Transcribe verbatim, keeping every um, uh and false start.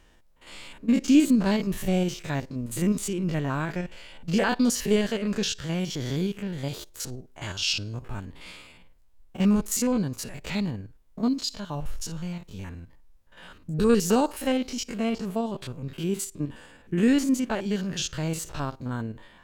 Mit diesen beiden Fähigkeiten sind sie in der Lage, die Atmosphäre im Gespräch regelrecht zu erschnuppern, Emotionen zu erkennen und darauf zu reagieren. Durch sorgfältig gewählte Worte und Gesten lösen sie bei ihren Gesprächspartnern